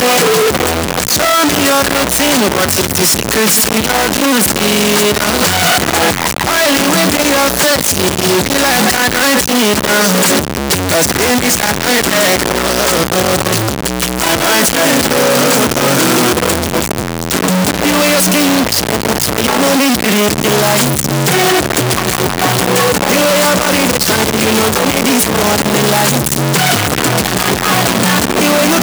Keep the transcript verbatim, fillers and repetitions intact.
Show me your routine, what's with the secrets in your routine? Smiling within your face, you be like a nineteen. Cause baby is anointed, anointed. You wear your skin, so you know me in the light. You wear your body to shine, you know me this morning light. You wear your